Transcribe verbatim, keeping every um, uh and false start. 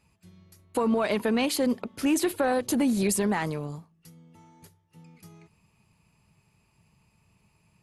For more information, please refer to the user manual.